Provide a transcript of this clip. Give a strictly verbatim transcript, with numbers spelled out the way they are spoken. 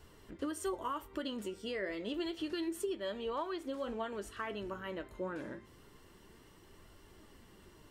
It was so off-putting to hear, and even if you couldn't see them, you always knew when one was hiding behind a corner.